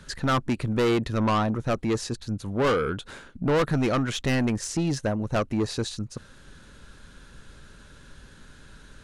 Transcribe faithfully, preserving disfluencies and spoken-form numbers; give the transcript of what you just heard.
cannot be conveyed to the mind without the assistance of words, nor can the understanding seize them without the assistance of